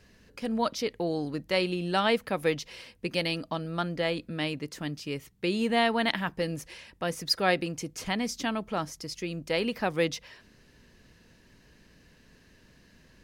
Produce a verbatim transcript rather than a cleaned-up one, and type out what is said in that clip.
Can watch it all with daily live coverage beginning on Monday, May the twentieth. Be there when it happens by subscribing to Tennis Channel Plus to stream daily coverage